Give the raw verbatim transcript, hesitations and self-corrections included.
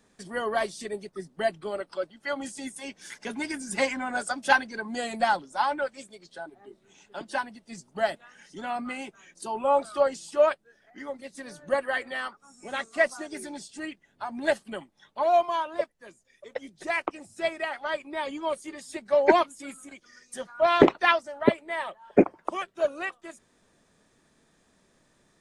this real right shit and get this bread going across. You feel me, C C? Because niggas is hating on us. I'm trying to get a million dollars. I don't know what these niggas trying to do. I'm trying to get this bread. You know what I mean? So long story short, we gonna get to this bread right now. When I catch niggas in the street, I'm lifting them. All my lifters. If you jack and say that right now, you gonna see this shit go up, C C, to five thousand right now. Put the lifters